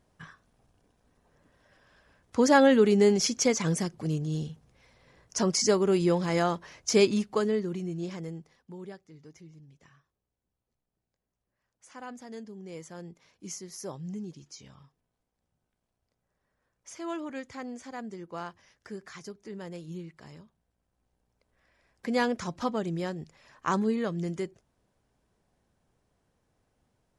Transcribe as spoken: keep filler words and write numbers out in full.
보상을 노리는 시체 장사꾼이니 정치적으로 이용하여 제 이권을 노리느니 하는 모략들도 들립니다. 사람 사는 동네에선 있을 수 없는 일이지요. 세월호를 탄 사람들과 그 가족들만의 일일까요? 그냥 덮어버리면 아무 일 없는 듯